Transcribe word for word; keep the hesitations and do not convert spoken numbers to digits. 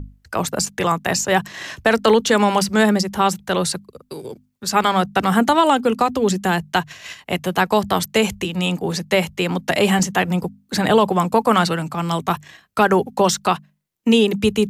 tässä tilanteessa. Ja Bertolucci on muun muassa myöhemmin sit haastatteluissa sanonut, että no hän tavallaan kyllä katuu sitä, että, että tämä kohtaus tehtiin niin kuin se tehtiin, mutta ei hän sitä niin kuin sen elokuvan kokonaisuuden kannalta kadu, koska niin piti